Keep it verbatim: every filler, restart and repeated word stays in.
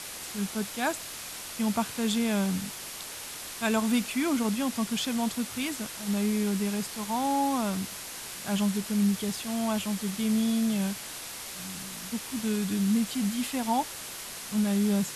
ce podcast, qui ont partagé euh, leur vécu aujourd'hui en tant que chef d'entreprise. On a eu des restaurants, euh, agences de communication, agences de gaming, euh, beaucoup de, de métiers différents. On a eu euh,